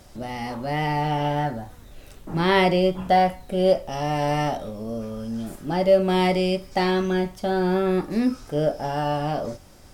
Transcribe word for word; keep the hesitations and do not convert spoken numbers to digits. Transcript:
Ba ba ba. Maritaku a o nyo. Maru maru tama chan ke a o.